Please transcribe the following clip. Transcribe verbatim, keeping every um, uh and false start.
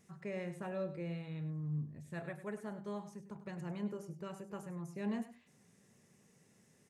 que es algo que mm, se refuerzan todos estos pensamientos y todas estas emociones